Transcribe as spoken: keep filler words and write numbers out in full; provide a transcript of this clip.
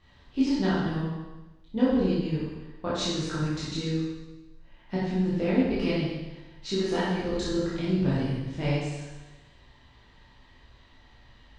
He did not know, nobody knew, what she was going to do, and from the very beginning she was unable to look anybody in the face.